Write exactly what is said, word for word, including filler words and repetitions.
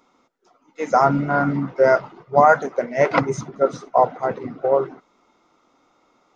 It is unknown the, what the native speakers of Hartlepool.